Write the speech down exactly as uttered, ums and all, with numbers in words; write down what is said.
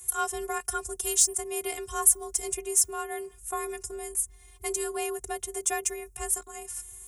This often brought complications and made it impossible to introduce modern farm implements and do away with much of the drudgery of peasant life.